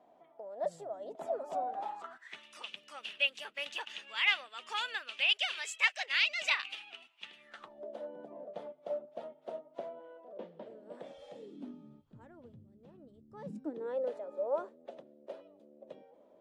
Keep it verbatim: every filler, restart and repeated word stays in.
お主はいつもそうなんじゃ。こむこむ勉強勉強、わらわは公務も勉強もしたくないのじゃ。ハロウィンは年にいっかいしかないのじゃぞ。